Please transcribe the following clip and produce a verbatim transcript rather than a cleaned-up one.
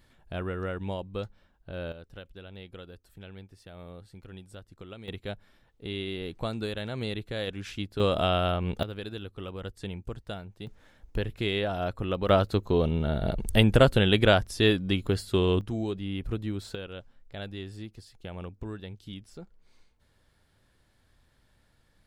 R R R Mob, Uh, Trap della Negro, ha detto finalmente siamo sincronizzati con l'America, e quando era in America è riuscito a, ad avere delle collaborazioni importanti, perché ha collaborato con uh, è entrato nelle grazie di questo duo di producer canadesi che si chiamano Bird and Kids.